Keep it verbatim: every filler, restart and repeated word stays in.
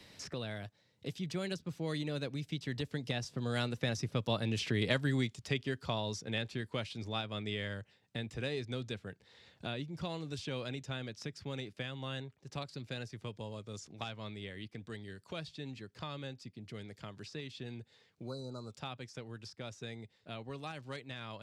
Scalera. If you've joined us before, you know that we feature different guests from around the fantasy football industry every week to take your calls and answer your questions live on the air, and today is no different. Uh, you can call into the show anytime at six one eight fan line to talk some fantasy football with us live on the air. You can bring your questions, your comments, you can join the conversation, weigh in on the topics that we're discussing. Uh, we're live right now